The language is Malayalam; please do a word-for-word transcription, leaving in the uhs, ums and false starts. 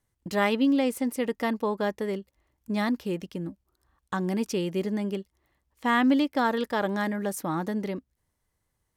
ഡ്രൈവിംഗ് ലൈസൻസ് എടുക്കാൻ പോകാത്തതിൽ ഞാൻ ഖേദിക്കുന്നു. അങ്ങനെ ചെയ്തിരുന്നെങ്കിൽ ഫാമിലി കാറിൽ കറങ്ങാനുള്ള സ്വാതന്ത്ര്യം